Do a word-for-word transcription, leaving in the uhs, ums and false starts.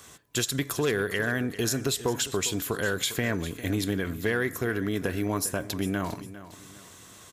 Just to be clear, Aaron isn't the spokesperson for Eric's family, and he's made it very clear to me that he wants that to be known.